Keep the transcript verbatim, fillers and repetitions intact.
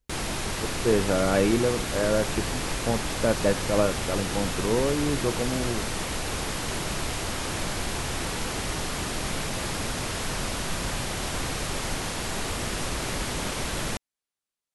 Ou seja, a ilha era tipo um ponto estratégico que ela, que ela encontrou e usou como.